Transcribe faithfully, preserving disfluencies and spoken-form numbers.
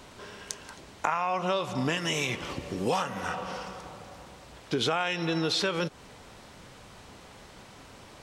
Out of many, one. Designed in the seventeenth